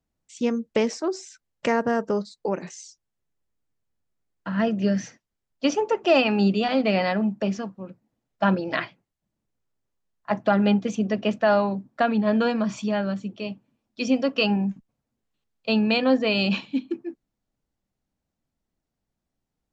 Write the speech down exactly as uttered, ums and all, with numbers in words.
cien pesos cada dos horas. Ay, Dios. Yo siento que me iría el de ganar un peso por caminar. Actualmente siento que he estado caminando demasiado, así que yo siento que en, en menos de,